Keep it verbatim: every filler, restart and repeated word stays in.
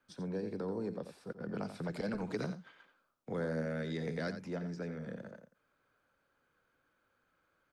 الموسم الجاي كده هو يبقى في بيلعب في مكانه وكده، ويأدي يعني زي ما